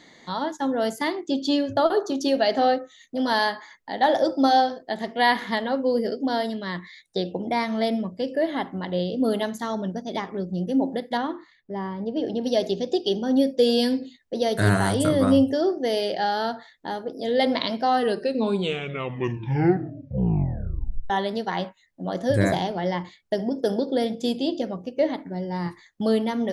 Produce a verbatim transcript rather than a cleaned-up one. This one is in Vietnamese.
Đó, xong rồi sáng chiêu chiêu, tối chiêu chiêu vậy thôi. Nhưng mà đó là ước mơ. Thật ra nói vui thì ước mơ, nhưng mà chị cũng đang lên một cái kế hoạch mà để mười năm sau mình có thể đạt được những cái mục đích đó. Là như ví dụ như bây giờ chị phải tiết kiệm bao nhiêu tiền, bây giờ chị À, phải dạ uh, vâng. nghiên cứu về uh, uh, lên mạng coi được cái ngôi nhà nào mình thích, là là như vậy. Mọi thứ nó Dạ. sẽ gọi là từng bước từng bước lên chi tiết cho một cái kế hoạch gọi là mười năm nữa